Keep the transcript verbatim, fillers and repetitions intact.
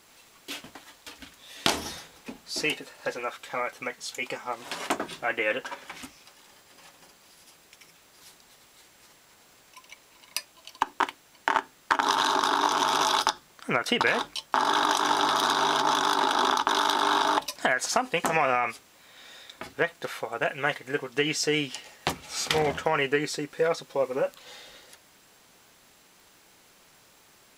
See if it has enough current to make the speaker hum. I doubt it. Not too bad. That's something. I might um, rectify that and make a little D C, small tiny D C power supply for that.